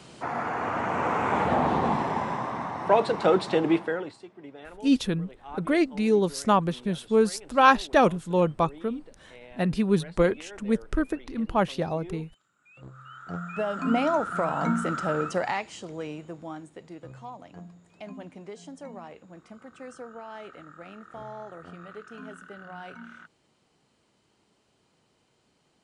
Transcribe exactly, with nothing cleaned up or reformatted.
Frogs and toads tend to be fairly secretive animals. Eaten, a great deal of snobbishness was thrashed out of Lord Buckram, and he was birched with perfect impartiality. The male frogs and toads are actually the ones that do the calling. And when conditions are right, when temperatures are right, and rainfall or humidity has been right,